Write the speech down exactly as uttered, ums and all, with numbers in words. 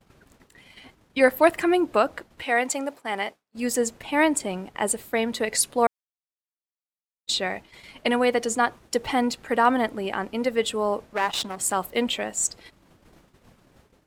Your forthcoming book, Parenting the Planet, uses parenting as a frame to explore nature in a way that does not depend predominantly on individual rational self-interest,